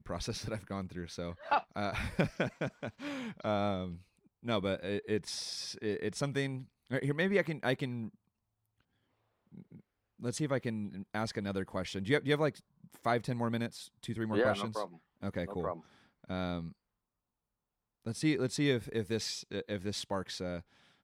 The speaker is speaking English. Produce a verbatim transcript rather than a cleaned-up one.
process that I've gone through. So, uh, um, no, but it, it's it, it's something here. Maybe I can I can. Let's see if I can ask another question. Do you have do you have like five, ten more minutes? Two, three more yeah, questions? No problem. Okay, no cool. Problem. Um, let's see let's see if if this if this sparks uh,